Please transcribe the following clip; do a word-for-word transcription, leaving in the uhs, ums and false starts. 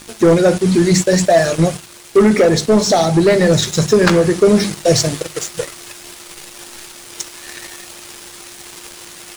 dal punto di vista esterno, colui che è responsabile nell'associazione non riconosciuta è sempre presidente.